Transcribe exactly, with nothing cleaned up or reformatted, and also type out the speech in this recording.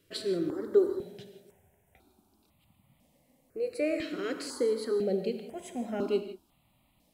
प्रश्न नंबर दो, नीचे हाथ से संबंधित कुछ मुहावरे